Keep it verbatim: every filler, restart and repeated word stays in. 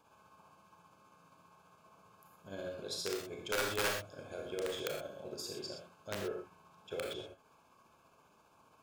And let's say we pick Georgia, and have Georgia and all the cities under Georgia.